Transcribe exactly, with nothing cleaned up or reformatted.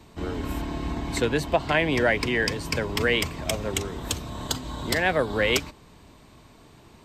roof. So this behind me right here is the rake of the roof. You're gonna have a rake